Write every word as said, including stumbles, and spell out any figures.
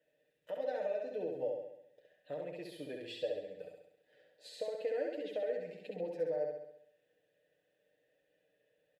اما در حالت دوم، همونی که سود بیشتری میداد، ساکنان کشورهای دیگه که متولد